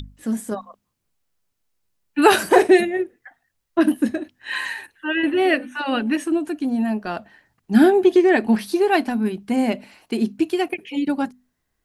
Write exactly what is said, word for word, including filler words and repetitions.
そうそう。そうです。それで、そう、で、その時になんか、何匹ぐらい、ごひきぐらい多分いて、で、いっぴきだけ毛色が